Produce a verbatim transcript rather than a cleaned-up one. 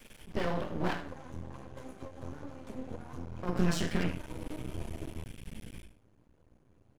build well. Oh gosh, you're coming.